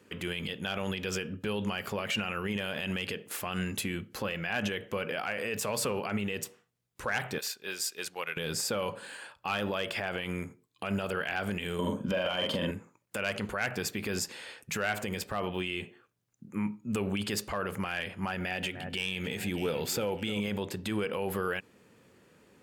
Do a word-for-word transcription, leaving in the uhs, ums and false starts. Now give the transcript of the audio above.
doing it. Not only does it build my collection on Arena and make it fun to play Magic, but I, it's also, I mean, it's practice is, is what it is. So I like having another avenue that I can, that I can practice, because drafting is probably the weakest part of my, my Magic, Magic game, if you will. So being able to do it over and